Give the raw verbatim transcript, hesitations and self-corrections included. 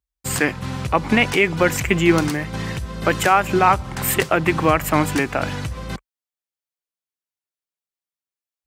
से अपने एक वर्ष के जीवन में पचास लाख से अधिक बार सांस लेता है।